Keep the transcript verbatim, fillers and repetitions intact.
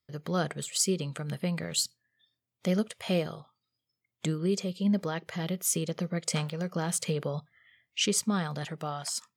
The blood was receding from the fingers. They looked pale. Duly taking the black padded seat at the rectangular glass table, she smiled at her boss.